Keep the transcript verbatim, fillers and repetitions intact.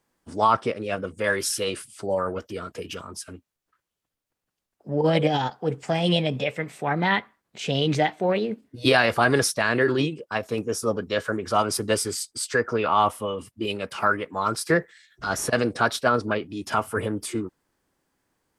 Lockett, and you have the very safe floor with Deontay Johnson. Would uh would playing in a different format change that for you? Yeah, if I'm in a standard league, I think this is a little bit different because obviously this is strictly off of being a target monster. Uh, seven touchdowns might be tough for him to